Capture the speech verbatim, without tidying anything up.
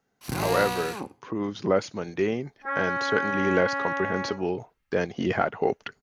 however, proves less mundane and certainly less comprehensible than he had hoped.